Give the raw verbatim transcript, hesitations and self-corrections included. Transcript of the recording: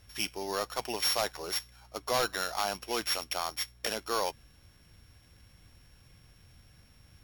people were a couple of cyclists, a gardener I employed sometimes, and a girl.